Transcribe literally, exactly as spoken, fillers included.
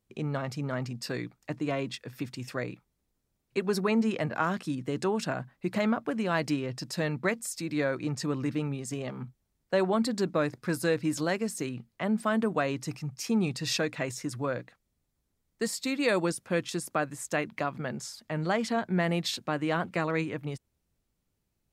in nineteen ninety-two at the age of fifty-three. It was Wendy and Archie, their daughter, who came up with the idea to turn Brett's studio into a living museum. They wanted to both preserve his legacy and find a way to continue to showcase his work. The studio was purchased by the state government and later managed by the Art Gallery of New